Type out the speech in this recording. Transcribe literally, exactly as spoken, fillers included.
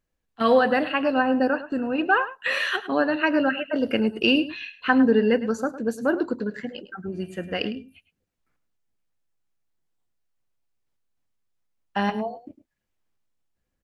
هو ده الحاجة الوحيدة، رحت نويبع. هو ده الحاجة الوحيدة اللي كانت ايه. الحمد لله اتبسطت، بس برضو كنت بتخانق مع جوزي تصدقي. آه.